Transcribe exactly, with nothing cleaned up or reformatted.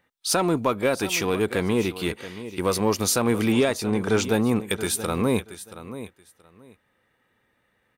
Самый богатый человек Америки и, возможно, самый влиятельный гражданин этой страны